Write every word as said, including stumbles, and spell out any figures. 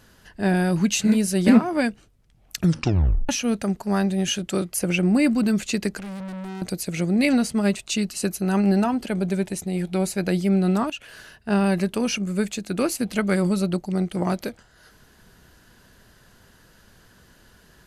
е, гучні заяви, що там командування, що то це вже ми будемо вчити країну, то це вже вони в нас мають вчитися, це нам не нам треба дивитись на їх досвід, а їм на наш. Е, для того, щоб вивчити досвід, треба його задокументувати.